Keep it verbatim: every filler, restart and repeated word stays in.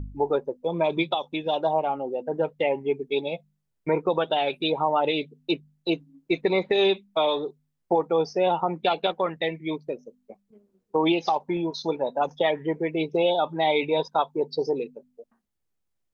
वो कर सकते हो। मैं भी काफी ज्यादा हैरान हो गया था जब चैट जीपीटी ने मेरे को बताया कि हमारे इत, इत, इत, इतने से फोटो से हम क्या क्या कंटेंट यूज कर सकते हैं। तो ये काफी यूजफुल रहता है। आप चैट जीपीटी से अपने आइडियाज काफी अच्छे से ले सकते हैं।